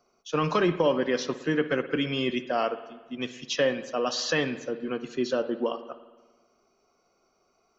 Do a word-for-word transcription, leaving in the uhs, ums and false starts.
Sono ancora i poveri a soffrire per primi i ritardi, l'inefficienza, l'assenza di una difesa adeguata.